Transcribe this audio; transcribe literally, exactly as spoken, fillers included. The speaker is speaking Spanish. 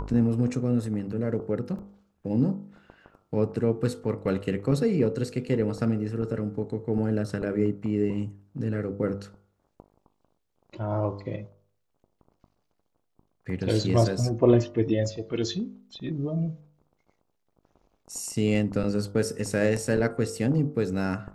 tenemos mucho conocimiento del aeropuerto, uno. Otro, pues por cualquier cosa. Y otro es que queremos también disfrutar un poco como de la sala V I P de, del aeropuerto. Ah, ok. Pero Entonces sí, más esa es. como por la experiencia, pero sí, sí, es bueno. Sí, entonces pues esa, esa es la cuestión y pues nada.